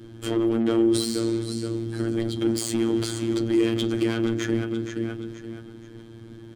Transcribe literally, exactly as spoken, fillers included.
For the windows, everything's been sealed to the edge of the cabin.